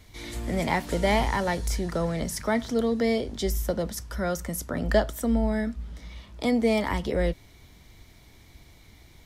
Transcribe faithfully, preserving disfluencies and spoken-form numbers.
And then after that, I like to go in and scrunch a little bit just so the curls can spring up some more. And then I get ready.